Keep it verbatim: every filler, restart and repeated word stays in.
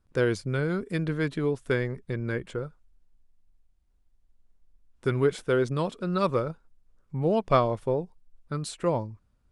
there is no individual thing in nature than which there is not another more powerful and strong.